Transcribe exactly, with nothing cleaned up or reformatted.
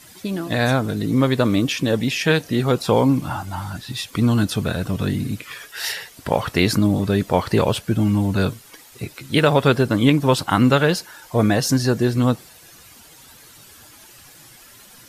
Kino. Ja, weil ich immer wieder Menschen erwische, die halt sagen, ah, nein, ich bin noch nicht so weit oder ich, ich brauche das noch oder ich brauche die Ausbildung noch oder jeder hat halt dann irgendwas anderes, aber meistens ist ja das nur